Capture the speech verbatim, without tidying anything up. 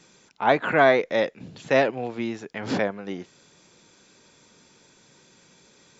I cry at sad movies and families.